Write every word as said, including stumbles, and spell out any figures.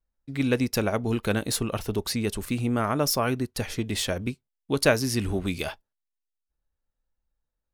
الذي تلعبه الكنائس الأرثوذكسية فيهما على صعيد التحشيد الشعبي وتعزيز الهوية.